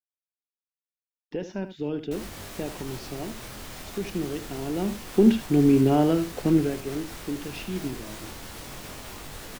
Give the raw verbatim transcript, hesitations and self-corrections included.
Deshalb sollte, Herr Kommissar, zwischen realer und nominaler Konvergenz unterschieden werden.